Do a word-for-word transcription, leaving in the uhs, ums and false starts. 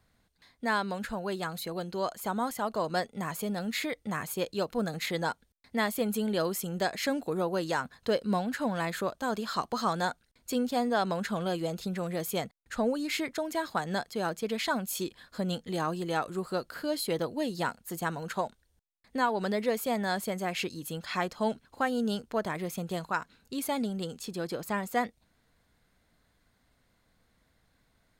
那萌宠喂养学问多，小猫小狗们哪些能吃，哪些又不能吃呢？那现今流行的生骨肉喂养对萌宠来说到底好不好呢？今天的萌宠乐园听众热线，宠物医师钟家环呢就要接着上期和您聊一聊如何科学的喂养自家萌宠。那我们的热线呢现在是已经开通，欢迎您拨打热线电话一三零零七九九三二三。